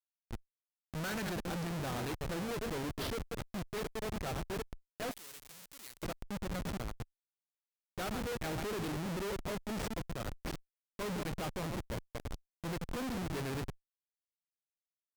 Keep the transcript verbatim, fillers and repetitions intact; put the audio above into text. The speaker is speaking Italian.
manager aziendale, career coach, podcaster e autore internazionale. Davide è autore del libro Office Stars, poi diventato anche podcast, dove condivide le